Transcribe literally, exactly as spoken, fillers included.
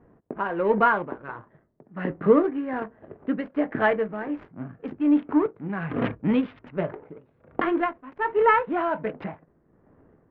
Hallo, Barbara. Walpurgia, du bist ja kreideweiß. Hm. Ist dir nicht gut? Nein, nicht wirklich. Ein Glas Wasser vielleicht? Ja, bitte.